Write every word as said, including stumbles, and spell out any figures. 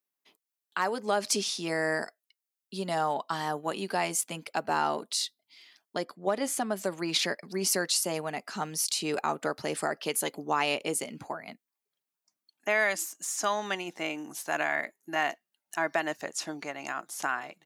I would love to hear, you know, uh, what you guys think about, like, what does some of the research research say when it comes to outdoor play for our kids? Like, why it is important? There are so many things that are that are benefits from getting outside.